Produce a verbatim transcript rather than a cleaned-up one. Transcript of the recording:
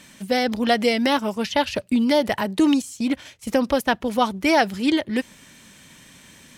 Weber ou l'A D M R recherchent une aide à domicile. C'est un poste à pourvoir dès avril. Le